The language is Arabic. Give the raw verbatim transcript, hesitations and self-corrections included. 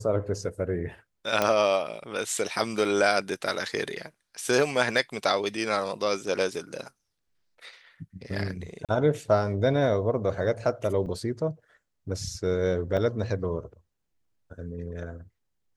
صارك في السفرية. اه بس الحمد لله عدت على خير يعني، بس هم هناك متعودين على موضوع الزلازل ده مم. يعني. عارف عندنا برضه حاجات حتى لو بسيطة، بس آه، بلدنا حلوة برضه يعني.